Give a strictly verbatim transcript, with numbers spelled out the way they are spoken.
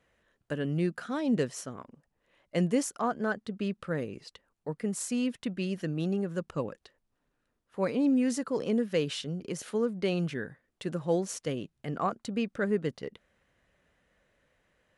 but a new kind of song, and this ought not to be praised or conceived to be the meaning of the poet. For any musical innovation is full of danger to the whole state and ought to be prohibited.